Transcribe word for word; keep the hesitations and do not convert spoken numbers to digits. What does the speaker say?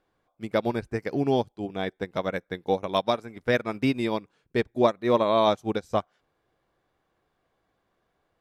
mikä monesti ehkä unohtuu näiden kavereiden kohdalla, varsinkin Fernandinho on Pep Guardiolalla alaisuudessa